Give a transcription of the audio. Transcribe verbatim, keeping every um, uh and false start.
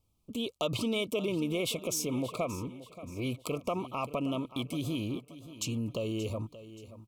इति अभिनेतरि निदेशकस्य मुखं विकृतम् आपन्नम् इति हि चिन्तयेऽहम्।